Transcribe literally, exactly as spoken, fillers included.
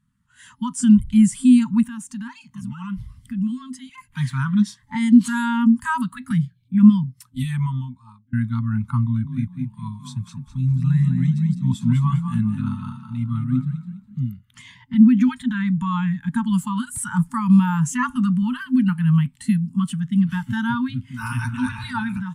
Watson is here with us today as well. Good morning to you. Thanks for having us. And um, Carver, quickly, your mob. Yeah, my mob, uh, Birrigubba and Kungaloo people of Central Queensland region, Dawson River and uh, Nebo region. Mm. And we're joined today by a couple of fellas uh, from uh, south of the border. We're not going to make too much of a thing about that, are we? No, no, no. We over the